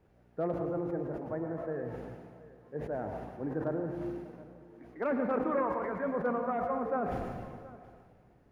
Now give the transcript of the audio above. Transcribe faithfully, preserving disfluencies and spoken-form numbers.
Todas las personas que nos acompañan este, esta bonita tarde. Gracias, Arturo, porque el tiempo se nos va. ¿Cómo estás?